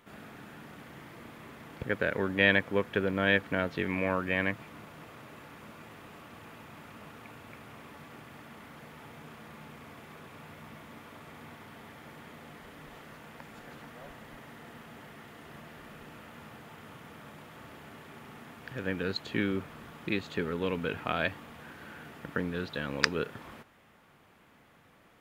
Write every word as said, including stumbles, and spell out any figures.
Look at that organic look to the knife. Now it's even more organic. I think those two, these two are a little bit high. I'll bring those down a little bit.